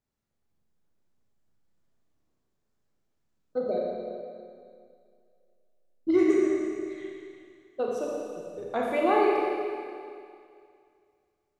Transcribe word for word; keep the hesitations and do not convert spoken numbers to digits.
Okay. That's so. I feel like